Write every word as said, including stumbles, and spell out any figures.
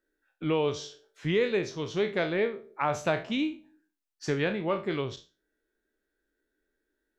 Los fieles, Josué y Caleb, hasta aquí se veían igual que los